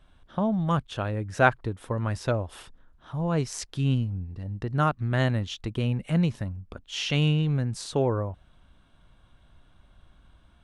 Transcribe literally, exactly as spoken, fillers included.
How much I exacted for myself, how I schemed and did not manage to gain anything but shame and sorrow.